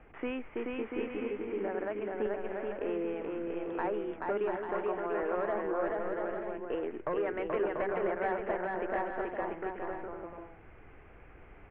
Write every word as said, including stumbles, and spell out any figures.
Sí, sí, sí, sí, sí, sí, la verdad que la verdad que sí. Eh, hay historias conmovedoras, eh, obviamente los grandes de raza en este caso.